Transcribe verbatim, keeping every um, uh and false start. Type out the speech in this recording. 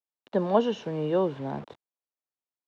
ты можешь у нее узнать